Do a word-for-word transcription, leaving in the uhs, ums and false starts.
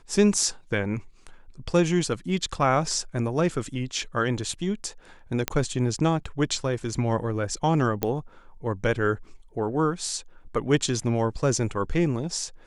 Since, then, the pleasures of each class and the life of each are in dispute, and the question is not which life is more or less honourable, or better or worse, but which is the more pleasant or painless,